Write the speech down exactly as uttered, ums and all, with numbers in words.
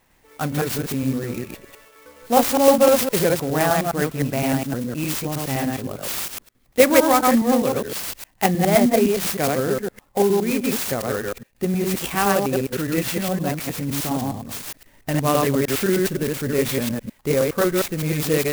I'm visiting Reed. Los Lobos is a groundbreaking band from East Los Angeles. They were rock and rollers, and then they discovered, or rediscovered, the musicality of traditional Mexican songs. And while they were true to the tradition, they approached the music